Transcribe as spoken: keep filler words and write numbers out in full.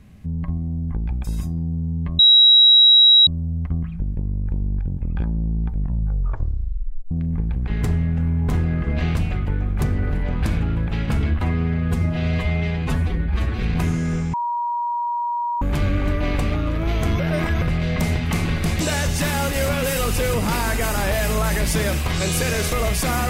And cities full of sorrow.